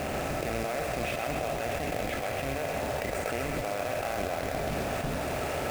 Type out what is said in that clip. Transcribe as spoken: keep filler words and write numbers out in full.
Im neuesten Stand tatsächlich entsprechende, extrem teure Anlage.